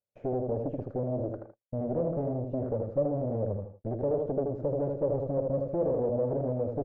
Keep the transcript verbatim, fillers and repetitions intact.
чую классическая музыка. Не громко и не тихо, в самую меру. Для того, чтобы создать пафосную атмосферу и одновременно